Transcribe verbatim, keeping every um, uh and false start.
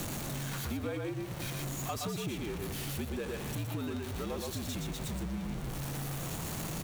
divided, associated with the equivalent velocity change in the medium.